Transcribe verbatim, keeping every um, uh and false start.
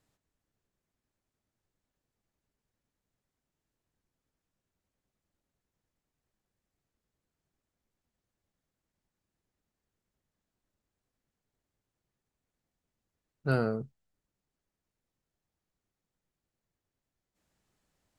Ha.